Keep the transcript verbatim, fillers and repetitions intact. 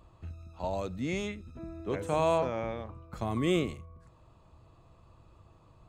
هادی دو تا کامی